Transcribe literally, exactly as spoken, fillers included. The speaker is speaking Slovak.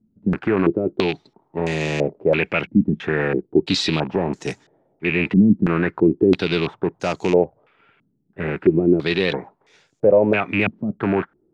perché ho notato eh, che alle partite c'è pochissima gente, evidentemente non è contenta dello spettacolo eh, che vanno a vedere, però mi ha, mi ha fatto molto